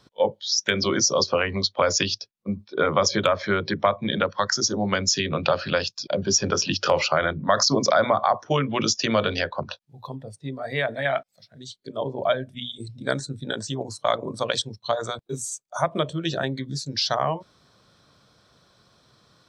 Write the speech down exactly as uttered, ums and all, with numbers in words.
ob es denn so ist aus Verrechnungspreissicht und äh, was wir da für Debatten in der Praxis im Moment sehen und da vielleicht ein bisschen das Licht drauf scheinen. Magst du uns einmal abholen, wo das Thema denn herkommt? Wo kommt das Thema her? Naja, wahrscheinlich genauso alt wie die ganzen Finanzierungsfragen und Verrechnungspreise. Es hat natürlich einen gewissen Charme.